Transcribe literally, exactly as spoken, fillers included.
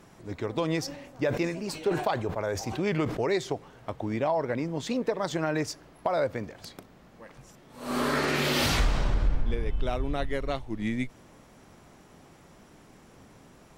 de que Ordóñez ya tiene listo el fallo para destituirlo y por eso acudirá a organismos internacionales para defenderse. Le declaro una guerra jurídica